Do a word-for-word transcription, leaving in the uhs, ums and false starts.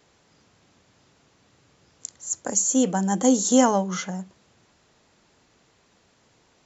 спасибо надоело уже